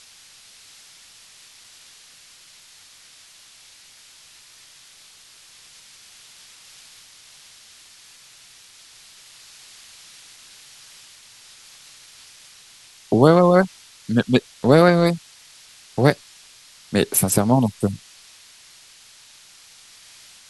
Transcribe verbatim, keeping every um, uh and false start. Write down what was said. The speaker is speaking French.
Ouais, ouais, ouais. Mais, mais, ouais, ouais, ouais. Ouais. Mais sincèrement, donc, euh,